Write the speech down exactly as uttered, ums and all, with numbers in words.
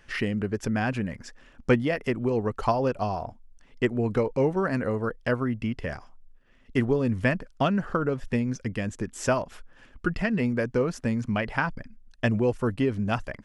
shamed of its imaginings, but yet it will recall it all. It will go over and over every detail. It will invent unheard of things against itself, pretending that those things might happen, and will forgive nothing.